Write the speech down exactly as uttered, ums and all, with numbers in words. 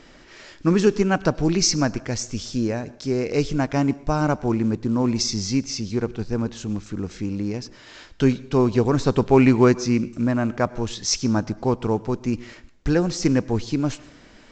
Νομίζω ότι είναι από τα πολύ σημαντικά στοιχεία και έχει να κάνει πάρα πολύ με την όλη συζήτηση γύρω από το θέμα της ομοφυλοφιλίας. Το, το γεγονός, θα το πω λίγο έτσι με έναν κάπως σχηματικό τρόπο, ότι πλέον στην εποχή μας